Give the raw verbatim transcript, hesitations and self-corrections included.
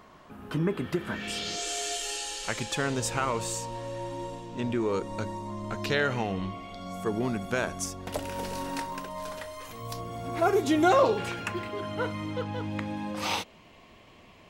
can make a difference. I could turn this house into a, a, a care home for wounded vets. How did you know?